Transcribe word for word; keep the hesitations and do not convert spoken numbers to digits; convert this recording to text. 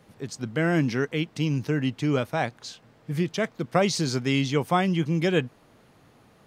It's the Behringer eighteen thirty-two F X. If you check the prices of these, you'll find you can get a